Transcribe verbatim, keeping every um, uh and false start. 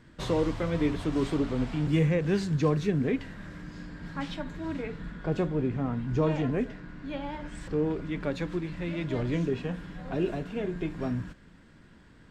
सौ रुपये में, डेढ़ सौ दो सौ रुपये में तीन। ये है दिस जॉर्जियन राइट, खाचापुरी, खाचापुरी हाँ जॉर्जियन राइट। यस, तो ये खाचापुरी है, ये जॉर्जियन डिश है। आई I think I will take one.